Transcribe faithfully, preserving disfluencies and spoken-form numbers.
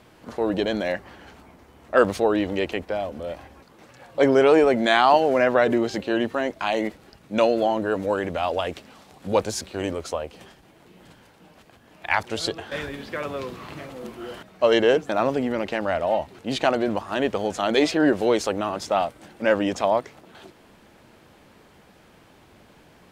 before we get in there, or before we even get kicked out. But like literally, like now, whenever I do a security prank, I no longer am worried about like what the security looks like. After si hey, they just got a little camera over there. Oh, they did? And I don't think you've been on camera at all. You just kind of been behind it the whole time. They just hear your voice like nonstop whenever you talk.